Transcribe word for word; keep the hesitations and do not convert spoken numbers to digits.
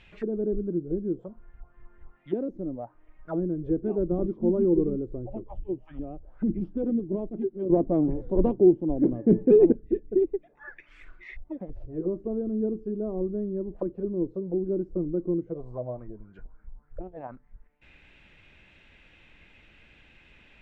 kire verebiliriz. Ne diyorsun? Yarısını mı? Aynen, cephede daha bir kolay olur öyle sanki. Sadak olsun ya. İşlerimiz rahat gitmiyor zaten. Sadak olsun amına. Yugoslavya'nın yarısıyla Albanya bu fakirin olsun. Bulgaristan'ı da konuşuruz zamanı gelince. Aynen.